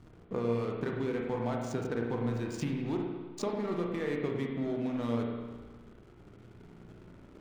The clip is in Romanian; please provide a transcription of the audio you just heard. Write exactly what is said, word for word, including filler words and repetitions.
trebuie reformați să se reformeze singuri, sau filozofia e că vii cu o mână